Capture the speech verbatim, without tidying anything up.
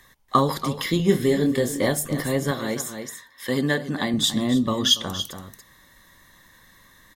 Auch die Kriege während des Ersten Kaiserreichs verhinderten einen schnellen Baustart.